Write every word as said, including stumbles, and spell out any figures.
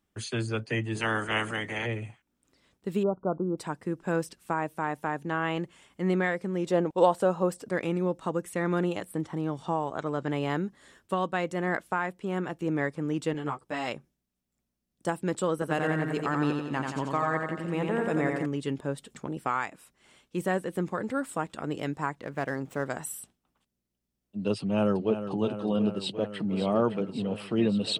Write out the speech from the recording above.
that they deserve every day. The V F W Taku Post five five five nine and the American Legion will also host their annual public ceremony at Centennial Hall at eleven a.m., followed by a dinner at five p.m. at the American Legion in Auk Bay. Duff Mitchell is a veteran of the Army National Guard and commander of American Legion Post twenty-five. He says it's important to reflect on the impact of veteran service. It doesn't matter what political end of the spectrum you are, but, you know, freedom is